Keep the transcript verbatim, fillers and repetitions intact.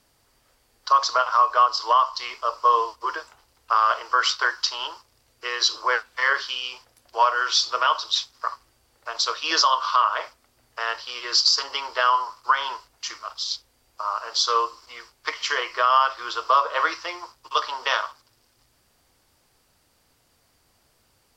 talks about how God's lofty abode uh, in verse thirteen is where he waters the mountains from. And so he is on high, and he is sending down rain to us. Uh, and so you picture a God who is above everything looking down.